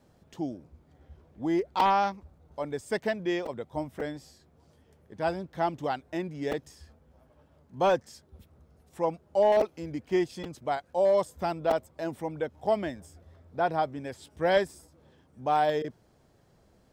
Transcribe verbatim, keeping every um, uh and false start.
two. We are on the second day of the conference. It hasn't come to an end yet, but from all indications, by all standards, and from the comments that have been expressed by